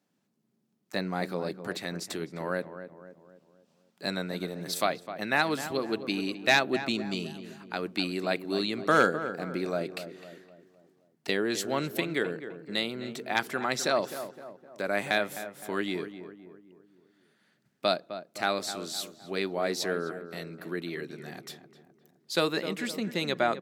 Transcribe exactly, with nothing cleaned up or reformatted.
then Michael like pretends to ignore it, and then they get in this fight. And that was what would be, that would be me. I would be like William Byrd and be like, there is one finger named after myself that I have for you. But Talos was way wiser and grittier than that. So the interesting thing about